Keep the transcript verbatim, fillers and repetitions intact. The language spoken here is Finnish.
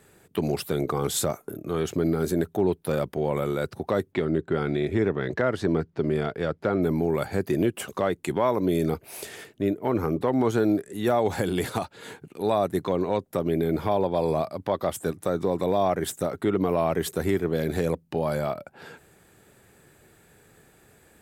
tumusten kanssa. No jos mennään sinne kuluttajapuolelle, että kun kaikki on nykyään niin hirveän kärsimättömiä ja tänne mulle heti nyt kaikki valmiina, niin onhan tommosen jauhelijalaatikon ottaminen halvalla pakastelta tai tuolta laarista, kylmälaarista hirveän helppoa ja